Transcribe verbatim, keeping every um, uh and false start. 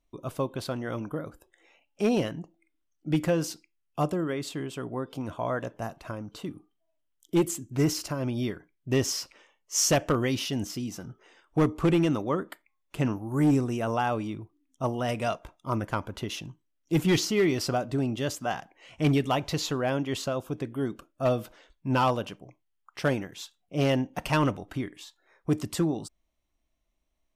a focus on your own growth. And because other racers are working hard at that time too. It's this time of year, this separation season, where putting in the work can really allow you a leg up on the competition. If you're serious about doing just that, and you'd like to surround yourself with a group of knowledgeable trainers and accountable peers with the tools